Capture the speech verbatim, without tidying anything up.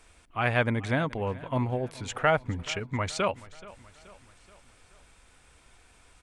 I have an example of Umholtz's craftsmanship myself.